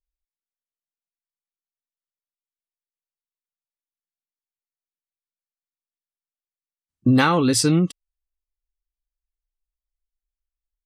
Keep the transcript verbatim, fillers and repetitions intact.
Now listen.